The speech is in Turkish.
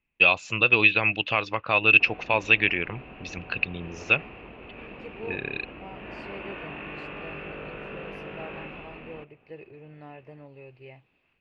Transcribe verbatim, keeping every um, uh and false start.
Ve aslında ve o yüzden bu tarz vakaları çok fazla görüyorum bizim kliniğimizde. Peki bu Ee, ama şey dedin işte hani influencerlardan falan gördükleri ürünlerden oluyor diye.